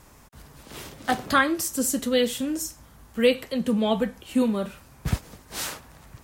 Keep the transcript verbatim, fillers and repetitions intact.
At times the situations break into morbid humor.